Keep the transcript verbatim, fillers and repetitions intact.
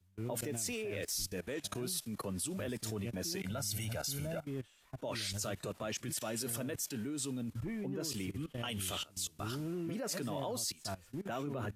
Auf der C E S, der weltgrößten Konsumelektronikmesse in Las Vegas wieder. Bosch zeigt dort beispielsweise vernetzte Lösungen, um das Leben einfacher zu machen. Wie das genau aussieht, darüber hat